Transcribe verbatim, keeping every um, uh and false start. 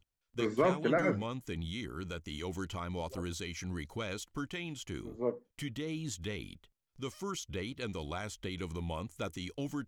The calendar month and year that the overtime authorization request pertains to. Today's date. The first date and the last date of the month that the overtime